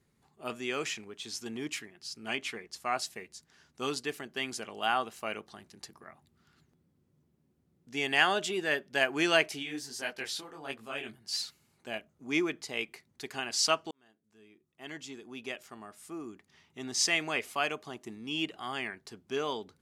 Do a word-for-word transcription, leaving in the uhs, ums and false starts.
of the ocean, which is the nutrients, nitrates, phosphates, those different things that allow the phytoplankton to grow. The analogy that, that we like to use is that they're sort of like vitamins that we would take to kind of supplement the energy that we get from our food. In the same way, phytoplankton need iron to build